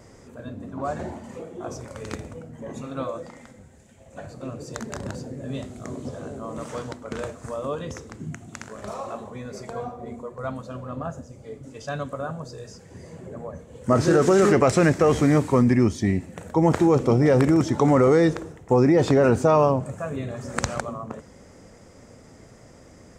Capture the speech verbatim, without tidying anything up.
diferentes lugares, hace que nosotros, nosotros nos siente, nos siente bien, ¿no? O sea, no, no podemos perder jugadores y, y bueno, estamos viendo si incorporamos alguno más, así que que ya no perdamos es lo bueno. Marcelo, ¿cuál es lo que pasó en Estados Unidos con Driussi? ¿Cómo estuvo estos días Driussi? ¿Cómo lo ves? ¿Podría llegar el sábado? Está bien, a veces